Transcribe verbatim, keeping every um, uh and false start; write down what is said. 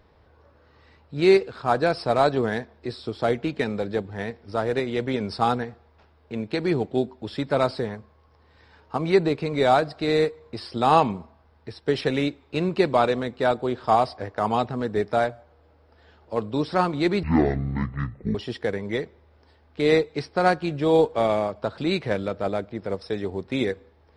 ये ख्वाजा सरा जो हैं इस सोसाइटी के अंदर जब हैं, जाहिर है ये भी इंसान हैं, इनके भी हुकूक उसी तरह से हैं। हम ये देखेंगे आज कि इस्लाम स्पेशली इनके बारे में क्या कोई खास अहकामात हमें देता है, और दूसरा हम ये भी जानने की कोशिश करेंगे कि इस तरह की जो तख्लीक है अल्लाह ताला की तरफ से जो होती है